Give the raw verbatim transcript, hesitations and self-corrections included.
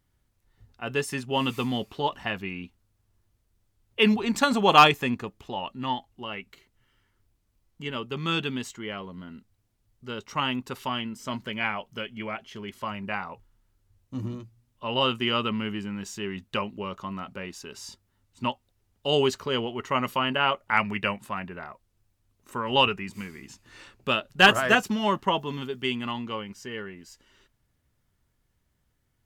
Uh, this is one of the more plot-heavy... In in terms of what I think of plot, not like, you know, the murder mystery element, the trying to find something out that you actually find out. Mm-hmm. A lot of the other movies in this series don't work on that basis. It's not always clear what we're trying to find out, and we don't find it out for a lot of these movies. But that's right. that's more a problem of it being an ongoing series.